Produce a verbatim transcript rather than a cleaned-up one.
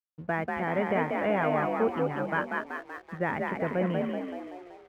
ba tare da tsayawa ko'ina ba, za a ci gaba ne